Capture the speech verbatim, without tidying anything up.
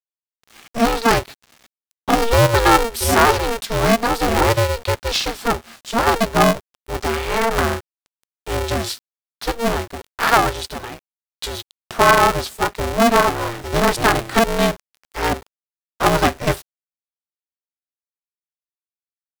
And I was like, oh yeah, but I'm selling to her. And I was like, where did he get this shit from? So I had to go with a hammer and just took me like an hour just to like, just pour all this fucking wood out. And then I started cutting it. And I was like, if